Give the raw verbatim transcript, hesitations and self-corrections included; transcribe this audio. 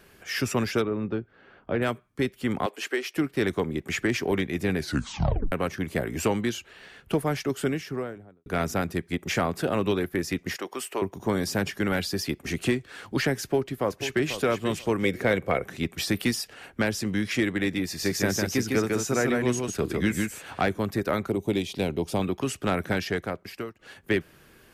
Şu sonuçlar alındı. Allianz Petkim altmış beş, Türk Telekom yetmiş beş, Olin Edirne seksen, Fenerbahçe Ülker yüz on bir, Tofaş doksan üç, Royal Gaziantep yetmiş altı, Anadolu Efes yetmiş dokuz, Torku Konya Selçuk Üniversitesi yetmiş iki, Uşak Sportif altmış beş, Trabzonspor Medikal Park yetmiş sekiz, Mersin Büyükşehir Belediyesi seksen sekiz, Galatasaray Hospital yüz, Aykontet Ankara Kolejler doksan dokuz, Pınar Karşıyaka altmış dört ve